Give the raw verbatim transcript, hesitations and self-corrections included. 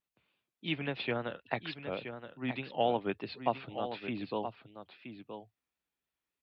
Even if you're an expert, reading all of it is often not feasible.